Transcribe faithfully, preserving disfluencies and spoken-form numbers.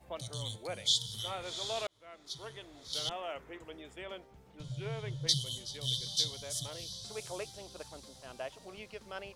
fund her own wedding. No, there's a lot of um, brigands and other people in New Zealand, deserving people in New Zealand that could do with that money. So we're collecting for the Clinton Foundation. Will you give money